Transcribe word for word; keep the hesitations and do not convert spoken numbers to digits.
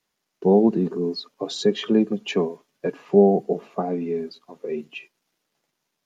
Bald eagles are sexually mature at four or five years of age.